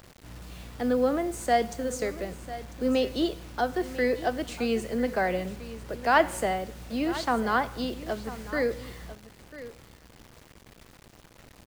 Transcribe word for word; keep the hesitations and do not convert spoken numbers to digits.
And the woman said to the serpent, "We may eat of the fruit of the trees in the garden, but God said, 'You shall not eat of the fruit